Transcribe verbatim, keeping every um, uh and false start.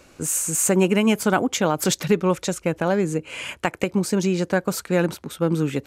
se někde něco naučila, což tady bylo v České televizi, tak teď musím říct, že to jako skvělým způsobem zúžit.